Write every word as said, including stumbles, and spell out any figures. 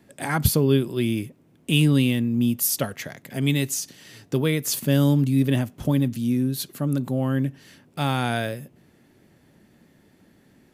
absolutely Alien meets Star Trek. I mean, it's the way it's filmed. You even have point of views from the Gorn. Uh,